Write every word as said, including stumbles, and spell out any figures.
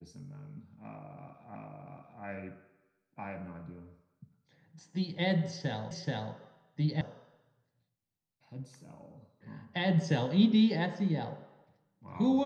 Listen, man, uh, uh, I I have no idea. It's the Ed cell. Cell. The Ed, Head cell. Huh. Ed cell. E D S E L. Wow. Who